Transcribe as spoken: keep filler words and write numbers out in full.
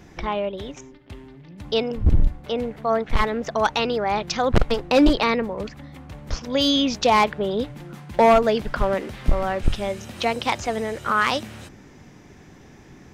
coyotes in in Falling Phantoms or anywhere, teleporting any animals, please jag me or leave a comment below, because Dragon Cat seven and I